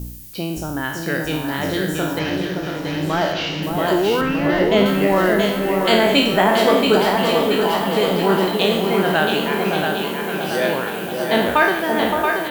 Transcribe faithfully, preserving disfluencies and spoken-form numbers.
Chainsaw Master imagine something, something much, much gorier and more, and more, and I think that's what puts people more than anything about the action. And part of that, and part of